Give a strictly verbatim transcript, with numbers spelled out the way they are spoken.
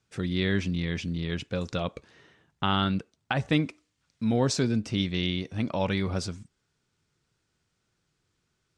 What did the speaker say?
for years and years and years, built up. And I think more so than T V, I think audio has a